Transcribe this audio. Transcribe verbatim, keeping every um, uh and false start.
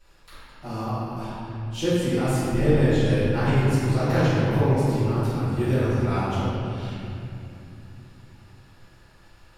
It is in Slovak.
A všetci asi vieme, že na ihrisku za každé okolnosti máte mať jedenásť hráčov.